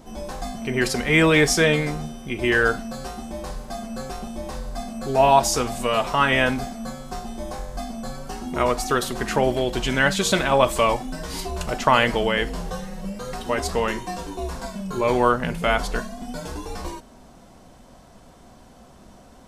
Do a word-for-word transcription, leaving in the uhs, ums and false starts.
You can hear some aliasing, you hear loss of uh, high end. Now let's throw some control voltage in there. It's just an L F O, a triangle wave. That's why it's going lower and faster.